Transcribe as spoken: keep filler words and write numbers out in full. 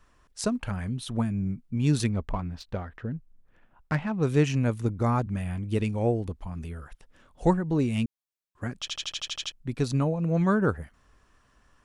Sometimes, when musing upon this doctrine, I have a vision of the God-man getting old upon the earth, horribly angry, wretched, because no one will murder him.